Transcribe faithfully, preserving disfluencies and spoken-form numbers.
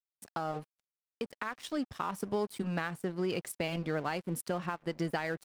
of it's actually possible to massively expand your life and still have the desire to